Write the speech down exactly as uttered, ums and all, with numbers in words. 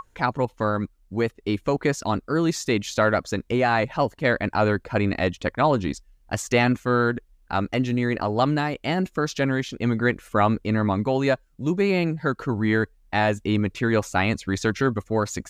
capital firm with a focus on early stage startups in A I, healthcare, and other cutting edge technologies. A Stanford um, engineering alumni and first generation immigrant from Inner Mongolia, Liu began her career as a material science researcher before su-